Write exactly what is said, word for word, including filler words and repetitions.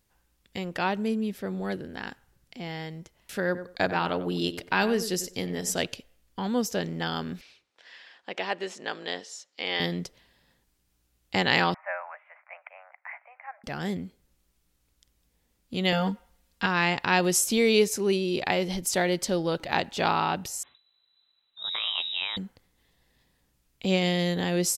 And God made me for more than that. And for about a week, I was just in this like almost a numb, like I had this numbness, and and I also was just thinking, I think I'm done. You know, I I was seriously, I had started to look at jobs, and I was